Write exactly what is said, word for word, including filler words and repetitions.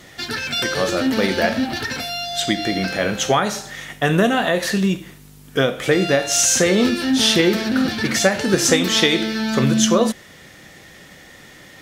because I play that sweep picking pattern twice, and then I actually uh, play that same shape, exactly the same shape from the twelfth.